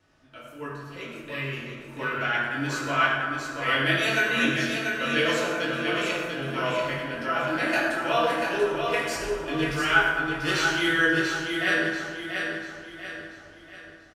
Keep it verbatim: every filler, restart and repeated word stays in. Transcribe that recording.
afford to take a quarterback in this spot, in this spot. They have many other needs, many other but they also have the twentieth overall pick in the draft. And they have twelve total picks in the draft this year, this year.